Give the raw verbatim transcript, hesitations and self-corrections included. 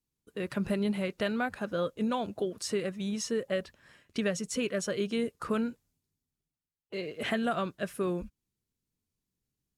kampagnen her i Danmark har været enormt god til at vise, at diversitet altså ikke kun øh, handler om at få